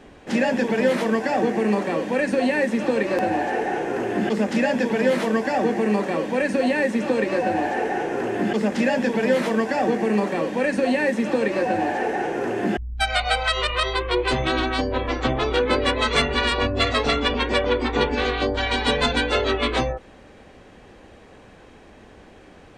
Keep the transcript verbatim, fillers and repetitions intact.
Aspirantes perdieron por nocaut. Fue por nocaut. Por eso ya es histórica esta noche. Los aspirantes perdieron por nocaut. Fue por nocaut. Por eso ya es histórica esta noche. Los aspirantes perdieron por nocaut. Fue por nocaut. Por eso ya es histórica esta noche.